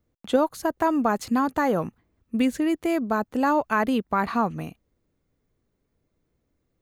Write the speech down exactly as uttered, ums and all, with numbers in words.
ᱡᱚᱜᱚ ᱥᱟᱛᱟᱢ ᱵᱟᱪᱷᱱᱟᱣ ᱛᱟᱭᱚᱢ ᱵᱤᱥᱲᱤᱛᱮ ᱵᱟᱛᱞᱟᱣ ᱟᱹᱨᱤ ᱯᱟᱲᱦᱟᱣ ᱢᱮ ᱾